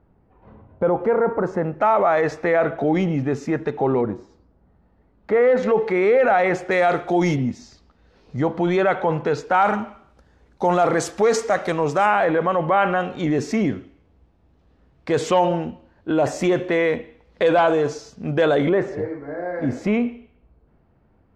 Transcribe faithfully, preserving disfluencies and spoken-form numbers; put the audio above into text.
Pero ¿qué representaba este arco iris de siete colores? ¿Qué es lo que era este arco iris? Yo pudiera contestar con la respuesta que nos da el hermano Branham y decir que son las siete edades de la iglesia. Amen. Y sí,